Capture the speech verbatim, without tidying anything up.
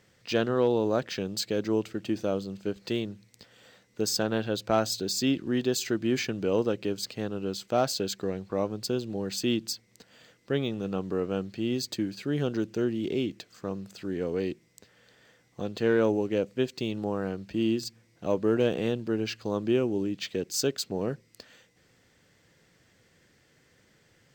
general election scheduled for two thousand fifteen. The Senate has passed a seat redistribution bill that gives Canada's fastest-growing provinces more seats, bringing the number of M Ps to three hundred thirty-eight from three hundred eight. Ontario will get fifteen more M Ps, Alberta and British Columbia will each get six more,